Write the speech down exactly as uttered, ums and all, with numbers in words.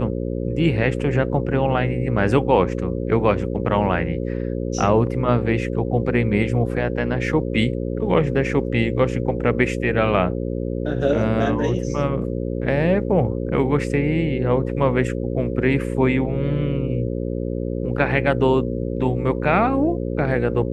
De resto, eu já comprei online demais. Eu gosto, eu gosto de comprar online. A última vez que eu comprei mesmo foi até na Shopee. Eu gosto da Shopee, gosto de comprar besteira lá. Aham, A nada isso. última. É, bom, eu gostei. A última vez que eu comprei foi um, um carregador do meu carro, carregador